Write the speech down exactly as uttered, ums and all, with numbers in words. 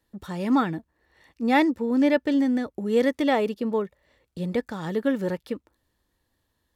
ഭയമാണ്. ഞാൻ ഭൂനിരപ്പിൽ നിന്ന് ഉയരത്തിലായിരിക്കുമ്പോൾ എൻറെ കാലുകൾ വിറയ്ക്കും.